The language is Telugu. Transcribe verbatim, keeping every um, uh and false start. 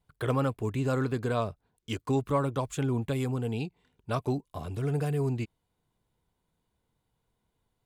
అక్కడ మన పోటీదారుల దగ్గర ఎక్కువ ప్రాడక్ట్ ఆప్షన్లు ఉంటాయేమోనని నాకు ఆందోళనగానే ఉంది.